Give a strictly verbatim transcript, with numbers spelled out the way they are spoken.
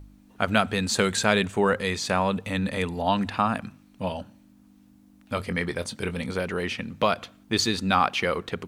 I've not been so excited for a salad in a long time. Well, okay, maybe that's a bit of an exaggeration, but this is nacho typical.